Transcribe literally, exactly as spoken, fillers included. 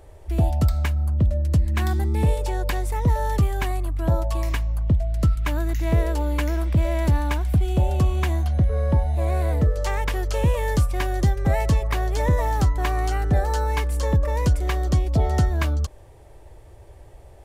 I'm an angel cause I love you and you're broken. You're the devil, you don't care how I feel. Yeah, I could get used to the magic of your love, but I know it's too good to be true.